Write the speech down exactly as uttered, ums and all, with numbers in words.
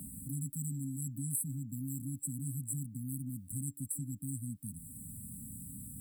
ଦରକାର ମୂଲ୍ୟ ଦୁଇଶହ ଡଲାରରୁ ଚାରି ହଜାର ଡଲାର ମଧ୍ୟରେ କିଛି ଗୋଟାଏ ହୋଇପାରେ।